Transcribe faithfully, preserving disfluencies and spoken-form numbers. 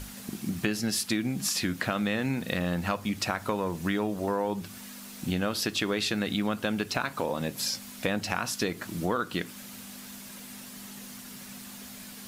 business students who come in and help you tackle a real world, you know, situation that you want them to tackle. And it's fantastic work. It,